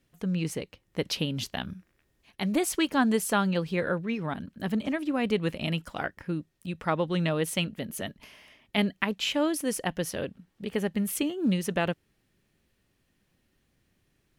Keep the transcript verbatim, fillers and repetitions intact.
the music that changed them. And this week on This Song, you'll hear a rerun of an interview I did with Annie Clark, who you probably know as Saint Vincent. And I chose this episode because I've been seeing news about a